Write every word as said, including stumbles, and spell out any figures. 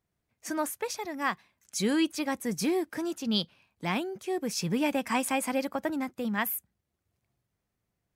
そのスペシャルがじゅういちがつじゅうくにちに ライン キューブ渋谷で開催されることになっています。